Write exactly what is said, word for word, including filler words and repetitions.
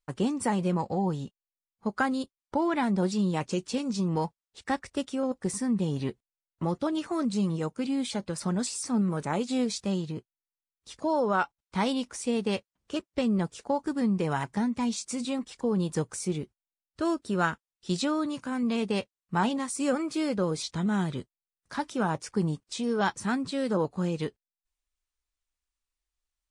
現在でも多い。他に、ポーランド人やチェチェン人も比較的多く住んでいる。元日本人抑留者とその子孫も在住している。気候は大陸性で、ケッペンの気候区分では亜寒帯湿潤気候に属する。冬季は非常に寒冷でマイナスよんじゅうどを下回る。夏季は暑く日中はさんじゅうどを超える。